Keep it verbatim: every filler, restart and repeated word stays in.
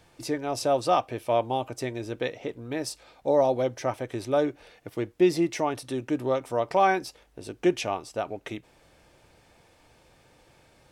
beating ourselves up if our marketing is a bit hit and miss or our web traffic is low. If we're busy trying to do good work for our clients, there's a good chance that will keep